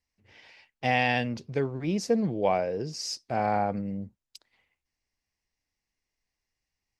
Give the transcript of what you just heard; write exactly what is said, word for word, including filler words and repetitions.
And the reason was, um,